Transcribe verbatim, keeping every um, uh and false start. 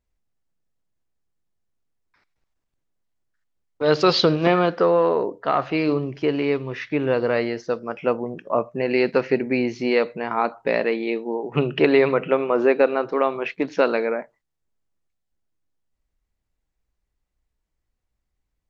वैसे सुनने में तो काफी उनके लिए मुश्किल लग रहा है ये सब, मतलब उन अपने लिए तो फिर भी इजी है, अपने हाथ पैर है ये वो, उनके लिए मतलब मजे करना थोड़ा मुश्किल सा लग रहा है।